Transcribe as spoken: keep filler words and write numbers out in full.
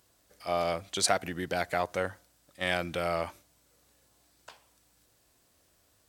Uh, just happy to be back out there. And uh,